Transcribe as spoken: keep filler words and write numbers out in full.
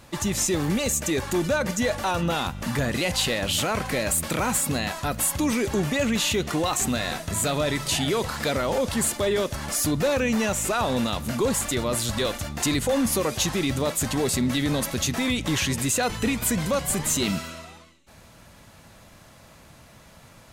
Идти все вместе туда, где она. Горячая, жаркая, страстная, от стужи убежище классное. Заварит чаек, караоке споет. Сударыня сауна в гости вас ждет. Телефон сорок четыре двадцать восемь девяносто четыре и шестьдесят тридцать двадцать семь.